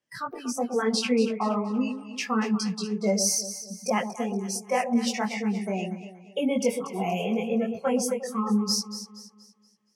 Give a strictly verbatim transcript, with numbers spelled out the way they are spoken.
companies like Lend Street are really trying to do this debt thing, this debt restructuring thing in a different way, in a, in a place that comes